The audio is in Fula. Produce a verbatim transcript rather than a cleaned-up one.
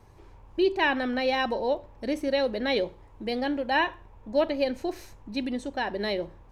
ɓitanam nayaɓo o resi rewɓe nayo ɓe ganduɗa goto hen foof jibini sukaɓe nayo.